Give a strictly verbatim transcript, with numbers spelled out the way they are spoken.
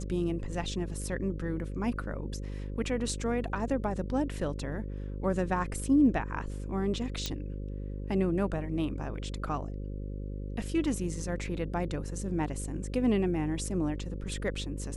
parasites being in possession of a certain brood of microbes, which are destroyed either by the blood filter, or the vaccine bath, or injection. I know no better name by which to call it. A few diseases are treated by doses of medicines given in a manner similar to the prescription system.